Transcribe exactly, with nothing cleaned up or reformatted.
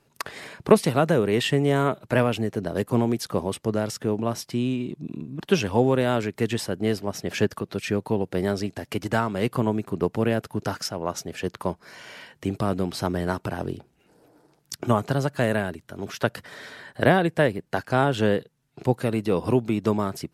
Proste hľadajú riešenia, prevažne teda v ekonomicko-hospodárskej oblasti, pretože hovoria, že keďže sa dnes vlastne všetko točí okolo peňazí, tak keď dáme ekonomiku do poriadku, tak sa vlastne všetko tým pádom samé napraví. No a teraz aká je realita? No už tak realita je taká, že pokiaľ ide o hrubý domáci